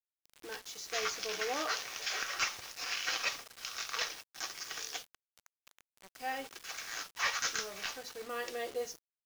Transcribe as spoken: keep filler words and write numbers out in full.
match your space above a lot. Okay, more of a twist. We might make this